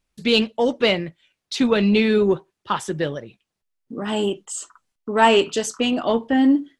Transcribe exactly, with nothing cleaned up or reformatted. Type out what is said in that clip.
being open to a new possibility. Right. Right. Just being open